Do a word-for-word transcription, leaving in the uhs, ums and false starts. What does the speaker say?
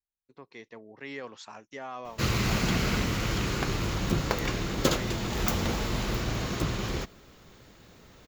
Que te aburría o lo salteaba o no